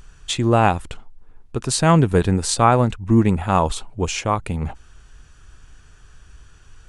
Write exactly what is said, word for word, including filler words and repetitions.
She laughed, but the sound of it in the silent, brooding house was shocking.